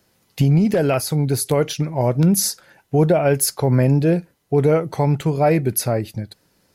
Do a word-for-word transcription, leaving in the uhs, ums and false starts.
Die Niederlassung des Deutschen Ordens wurde als Kommende oder Komturei bezeichnet.